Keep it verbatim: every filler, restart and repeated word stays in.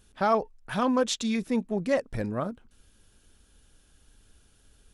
How, how much do you think we'll get, Penrod?